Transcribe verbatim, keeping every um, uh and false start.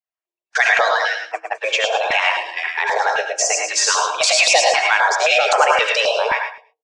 Features like that. I remember singing this song. You said that in twenty fifteen, right?